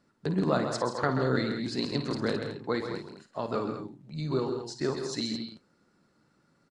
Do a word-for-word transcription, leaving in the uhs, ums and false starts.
The new lights are primarily using infrared wavelength, although you will still see